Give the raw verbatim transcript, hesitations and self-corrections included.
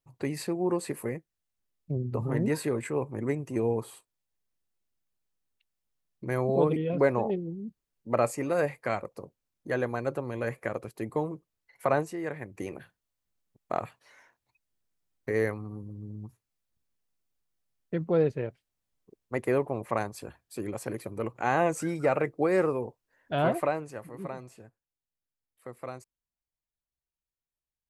No estoy seguro si fue dos mil Ujú. dieciocho o dos mil veintidós. Me voy, Podría ser. bueno, Brasil la descarto y Alemania también la descarto. Estoy con Francia y Argentina. Ah, em, ¿Qué puede ser? me quedo con Francia. Sí, la selección de los... Ah, sí, ya recuerdo. Fue ¿Ah? Francia, fue Francia. Fue Francia.